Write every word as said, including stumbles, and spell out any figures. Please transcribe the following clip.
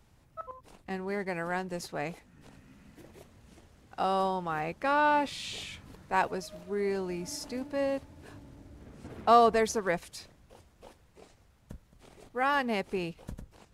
And we're gonna run this way. Oh my gosh. That was really stupid. Oh, there's the rift. Run, hippie.